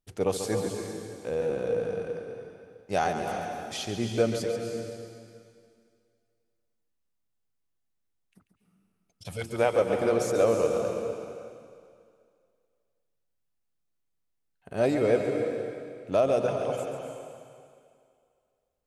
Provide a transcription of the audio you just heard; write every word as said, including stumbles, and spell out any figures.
افتراس صدر، آه يعني الشريط ده مسك. سافرت دهب قبل كده بس الاول ولا لا؟ ايوه يا ابني. لا لا، دهب تحفه.